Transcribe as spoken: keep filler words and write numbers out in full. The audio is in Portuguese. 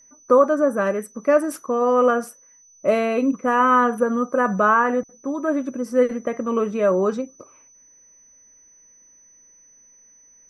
todas as áreas, porque as escolas, eh, em casa, no trabalho, tudo a gente precisa de tecnologia hoje.